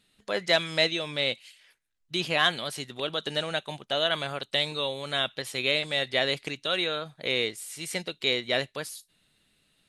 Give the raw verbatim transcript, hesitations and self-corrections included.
Pues ya medio me dije, ah, no, si vuelvo a tener una computadora, mejor tengo una P C gamer ya de escritorio. Eh, sí siento que ya después